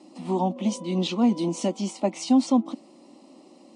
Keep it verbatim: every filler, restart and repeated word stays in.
vous remplissent d'une joie et d'une satisfaction sans précédent.